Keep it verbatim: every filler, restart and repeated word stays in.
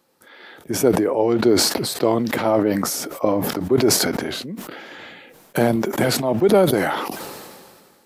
These are the oldest stone carvings of the Buddhist tradition. And there's no Buddha there.